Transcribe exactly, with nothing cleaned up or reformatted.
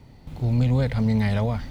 กูไม่รู้จะทำยังไงแล้วอะ